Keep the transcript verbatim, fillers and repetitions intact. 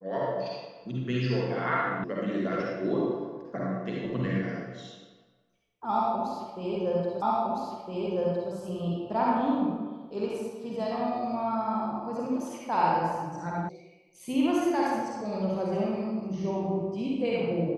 Ó, muito bem jogado, jogabilidade boa, cara, não tem como negar isso. Ah, com certeza, tipo, ah, com certeza, tipo assim, pra mim, eles fizeram uma, uma coisa muito acertada, assim, sabe? Se você tá se dispondo a fazer um, um jogo de terror